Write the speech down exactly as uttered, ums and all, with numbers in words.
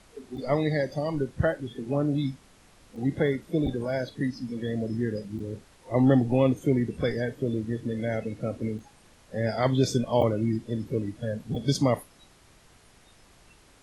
I only had time to practice for one week. And we played Philly the last preseason game of the year that year. I remember going to Philly to play at Philly against McNabb and company. And I was just in awe that we in Philly. And this is my